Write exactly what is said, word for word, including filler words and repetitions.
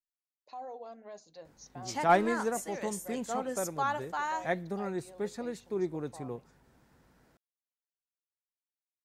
চাইনিজরা প্রথম তিন সপ্তাহের মধ্যে এক ধরনের স্পেশালিস্ট তৈরি করেছিল